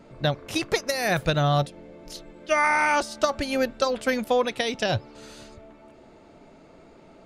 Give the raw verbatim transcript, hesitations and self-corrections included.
Now keep it there, Bernard. Ah, stop it, you adultering fornicator.